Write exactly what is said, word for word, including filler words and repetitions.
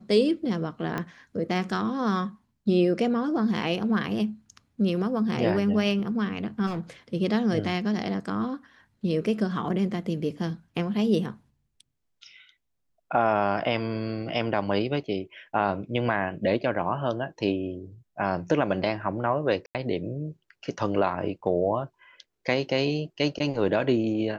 tiếp nè, hoặc là người ta có ờ, nhiều cái mối quan hệ ở ngoài em, nhiều mối quan hệ Dạ, quen dạ. quen ở ngoài đó không, thì khi đó người Ừ. ta có thể là có nhiều cái cơ hội để người ta tìm việc hơn. Em có thấy gì không? Ờ, em em đồng ý với chị. Ờ, nhưng mà để cho rõ hơn á thì ờ, tức là mình đang không nói về cái điểm, cái thuận lợi của cái cái cái cái người đó đi